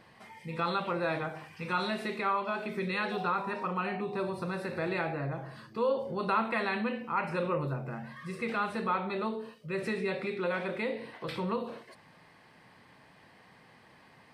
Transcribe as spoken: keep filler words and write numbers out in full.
निकालना पड़ जाएगा। निकालने से क्या होगा कि फिर नया जो दांत है, परमानेंट टूथ है, वो समय से पहले आ जाएगा, तो वो दांत का अलाइनमेंट आर्च गड़बड़ हो जाता है, जिसके कारण से बाद में लोग ब्रेसेस या क्लिप लगा करके उसको हम लोग